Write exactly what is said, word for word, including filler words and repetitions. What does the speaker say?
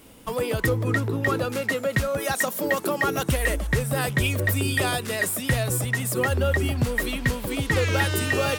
Àwọn èèyàn tó burúkú wọn lọ méje méje ó yà sọ fún wọn kán máa lọ kẹrẹ. It's a gifty and a C F C, this one no be movie movie tó bá ti wọ́